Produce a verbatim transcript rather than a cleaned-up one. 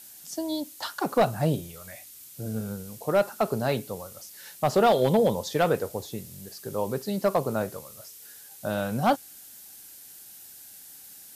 別に高くはないよね。うん、これは高くないと思います。まあそれは各々調べてほしいんですけど、別に高くないと思います。うん、な